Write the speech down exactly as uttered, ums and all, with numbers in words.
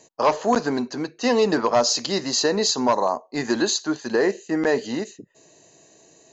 Ɣef wudem n tmetti i nebɣa seg yidisan-is merra, idles, tutlayt, timagit.